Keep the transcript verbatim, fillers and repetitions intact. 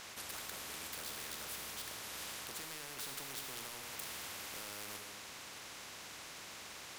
Potem je, sem to mislil znal, uh,